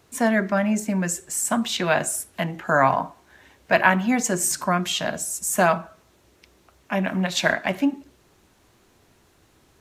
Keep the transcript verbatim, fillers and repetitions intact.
said her bunny's name was Sumptuous and Pearl, but on here it says Scrumptious. So I'm not sure. I think